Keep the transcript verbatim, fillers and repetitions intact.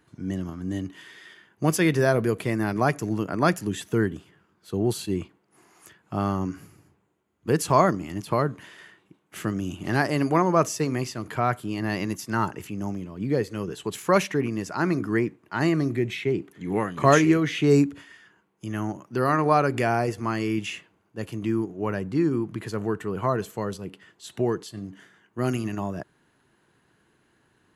minimum. And then once I get to that, I'll be okay. And then I'd like to lo- I'd like to lose thirty. So we'll see. Um, but it's hard, man. It's hard for me. And I and what I'm about to say may sound cocky, and I, and it's not. If you know me at all, you guys know this. What's frustrating is I'm in great. I am in good shape. You are in cardio good shape. shape. You know, there aren't a lot of guys my age that can do what I do because I've worked really hard as far as like sports and running and all that.